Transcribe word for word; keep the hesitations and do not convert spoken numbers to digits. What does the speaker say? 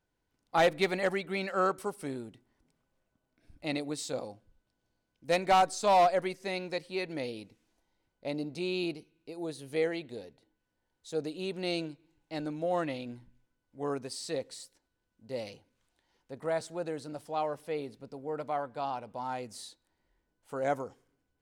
I have given every green herb for food." And it was so. Then God saw everything that he had made, and indeed it was very good. So the evening and the morning were the sixth day. The grass withers and the flower fades, but the word of our God abides forever.